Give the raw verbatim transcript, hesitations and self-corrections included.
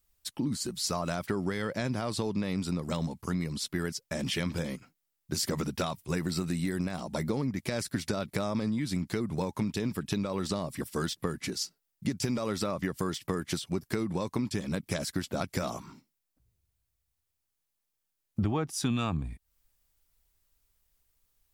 Exclusive, sought-after, rare, and household names in the realm of premium spirits and champagne. Discover the top flavors of the year now by going to Caskers dot com and using code welcome ten for ten dollars off your first purchase. Get ten dollars off your first purchase with code welcome ten at Caskers dot com. The word tsunami